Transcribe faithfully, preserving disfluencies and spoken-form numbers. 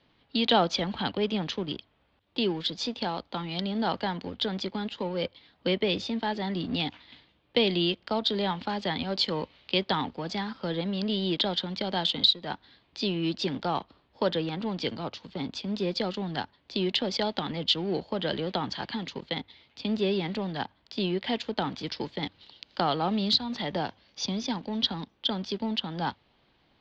依照前款规定处理。第五十七条，党员领导干部政绩观错位，违背新发展理念，背离高质量发展要求，给党、国家和人民利益造成较大损失的，给予警告或者严重警告处分；情节较重的，给予撤销党内职务或者留党察看处分；情节严重的，给予开除党籍处分；搞劳民伤财的形象工程、政绩工程的，